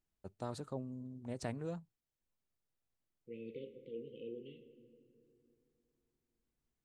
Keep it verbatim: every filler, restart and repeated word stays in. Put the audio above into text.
Tao sẽ không né tránh nữa. Rồi tôi tôi với cậu luôn á.